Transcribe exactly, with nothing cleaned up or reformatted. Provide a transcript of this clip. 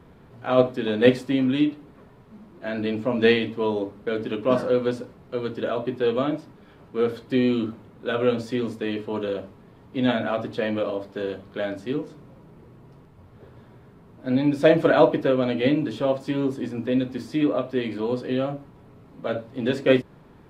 out to the next steam lead, and then from there it will go to the crossovers over to the L P turbines with two labrum seals there for the inner and outer chamber of the gland seals. And then the same for the L P turbine again. The shaft seals is intended to seal up the exhaust area, but in this case